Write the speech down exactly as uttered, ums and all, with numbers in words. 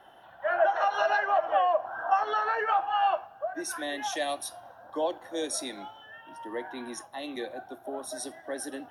This man shouts, "God curse him." He's directing his anger at the forces of President